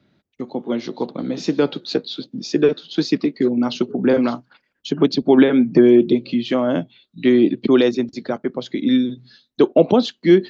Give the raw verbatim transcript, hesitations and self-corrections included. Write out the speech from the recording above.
Je comprends, je comprends. Mais c'est dans toute cette, c'est dans toute société qu'on a ce problème-là, ce petit problème de d'inclusion, hein, de pour les handicapés, parce que il, donc on pense que